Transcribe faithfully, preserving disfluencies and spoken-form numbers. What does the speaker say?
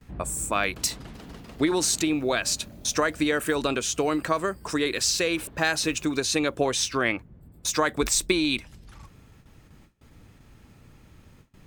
A fight. We will steam west, strike the airfield under storm cover, create a safe passage through the Singapore String. Strike with speed.